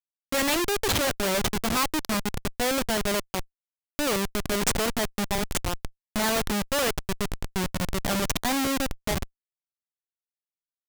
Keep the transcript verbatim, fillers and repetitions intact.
The remainder of the short voyage was a happy time for the whole of our little family. Julie, who played still had been falling asleep, now looking forward to the almost unmoved